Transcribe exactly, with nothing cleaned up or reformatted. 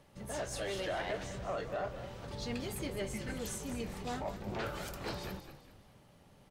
It's That's nice really jacket. Nice. I like that. J'aime bien ces vestiges aussi des fois.